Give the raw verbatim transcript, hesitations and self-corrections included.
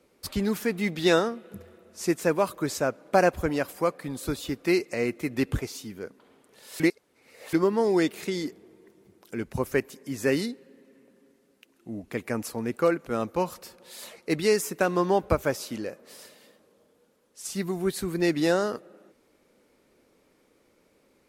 Ce qui nous fait du bien, c'est de savoir que ça n'est pas la première fois qu'une société a été dépressive. Le moment où écrit le prophète Isaïe, ou quelqu'un de son école, peu importe, eh bien c'est un moment pas facile. Si vous vous souvenez bien,